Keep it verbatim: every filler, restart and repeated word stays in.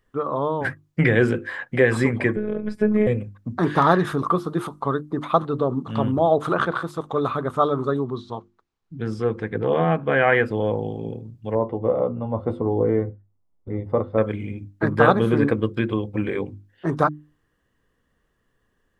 اه. جاهزة، جاهزين كده مستنيين. انت عارف القصه دي فكرتني بحد ضم- طماع وفي الاخر خسر كل حاجه فعلا زيه بالظبط. بالظبط كده، هو قعد بقى يعيط هو ومراته بقى إن هما خسروا إيه، الفرخة بال- انت بالدهب عارف اللي ان كانت بتبيضه كل يوم. انت